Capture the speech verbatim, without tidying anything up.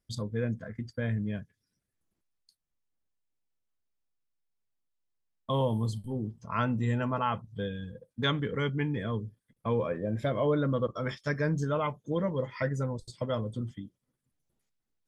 او كده، انت اكيد فاهم يعني. اه مظبوط، عندي هنا ملعب آه، جنبي قريب مني قوي، او يعني فاهم، اول لما ببقى محتاج انزل العب كوره بروح حاجز انا واصحابي على طول فيه.